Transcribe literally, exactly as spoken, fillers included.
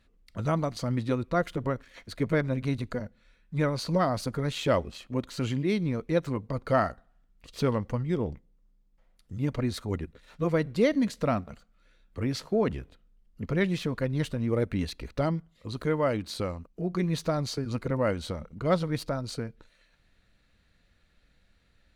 Нам надо с вами сделать так, чтобы СКП-энергетика не росла, а сокращалась. Вот, к сожалению, этого пока в целом по миру не происходит. Но в отдельных странах происходит. И прежде всего, конечно, в европейских. Там закрываются угольные станции, закрываются газовые станции.